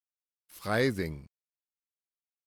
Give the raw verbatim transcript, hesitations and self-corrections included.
Freising